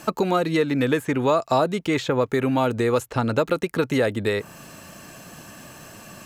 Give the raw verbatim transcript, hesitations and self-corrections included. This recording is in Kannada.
ಕನ್ಯಾಕುಮಾರಿಯಲ್ಲಿ ನೆಲೆಸಿರುವ ಆದಿಕೇಶವ ಪೆರುಮಾಳ್ ದೇವಸ್ಥಾನದ ಪ್ರತಿಕೃತಿಯಾಗಿದೆ.